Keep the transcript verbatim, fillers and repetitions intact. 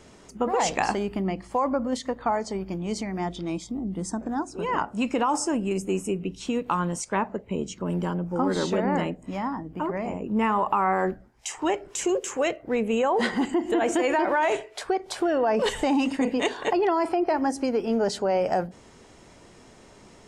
Babushka. Right. So you can make four babushka cards, or you can use your imagination and do something else with yeah. it. Yeah, you could also use these. They'd be cute on a scrapbook page going down a border, oh, sure. wouldn't they? Yeah, it'd be okay. great. Now, our twit, two twit reveal. Did I say that right? Twit two, I think. You know, I think that must be the English way of